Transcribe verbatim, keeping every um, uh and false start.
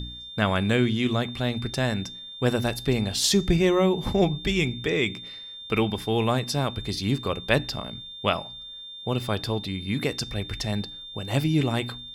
Now I know you like playing pretend, whether that's being a superhero or being big, but all before lights out because you've got a bedtime. Well, what if I told you you get to play pretend whenever you like,